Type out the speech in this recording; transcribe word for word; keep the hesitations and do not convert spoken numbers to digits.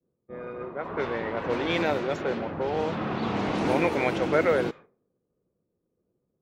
El gasto de gasolina, el gasto de motor, uno como chofer, el